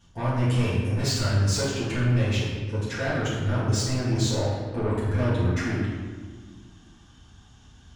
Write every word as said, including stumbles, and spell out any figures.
On they came, and this time with such determination that the trappers could not withstand the assault, but were compelled to retreat.